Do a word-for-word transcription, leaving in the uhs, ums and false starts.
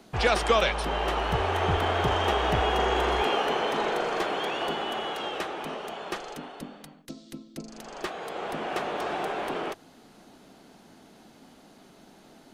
Just got it.